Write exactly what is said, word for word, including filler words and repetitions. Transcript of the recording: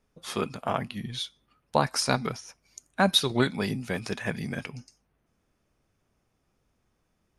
Halford argues, Black Sabbath absolutely invented heavy metal.